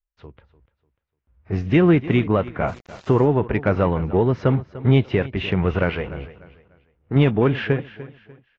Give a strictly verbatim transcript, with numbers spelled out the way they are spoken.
«Сделай три глотка», — сурово приказал он голосом, не терпящим возражений. «Не больше».